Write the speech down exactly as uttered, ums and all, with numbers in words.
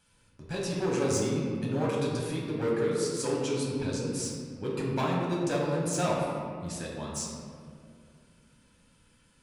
The petty bourgeoisie, in order to defeat the workers, soldiers, and peasants, would combine with the devil himself, he said once.